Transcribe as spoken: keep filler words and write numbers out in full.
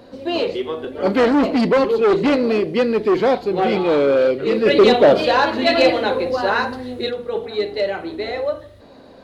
Un peluche pivot bien, bien netejat, în fin, bien despălucat. Il proprietaire arriveu